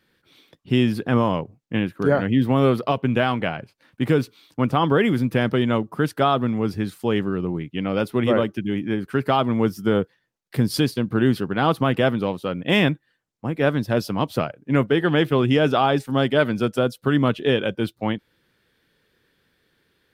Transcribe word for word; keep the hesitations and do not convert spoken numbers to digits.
his M O in his career. Yeah. You know, he was one of those up and down guys, because when Tom Brady was in Tampa, you know, Chris Godwin was his flavor of the week. You know, that's what he right. liked to do. Chris Godwin was the consistent producer, but now it's Mike Evans all of a sudden. And Mike Evans has some upside. You know, Baker Mayfield, he has eyes for Mike Evans. That's, that's pretty much it at this point.